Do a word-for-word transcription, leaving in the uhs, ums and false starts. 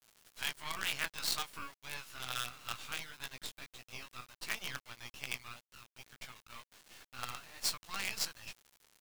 I've already had to suffer with uh, a higher than expected yield on the ten-year when they came a, a week or two ago. Uh, and supply is an issue.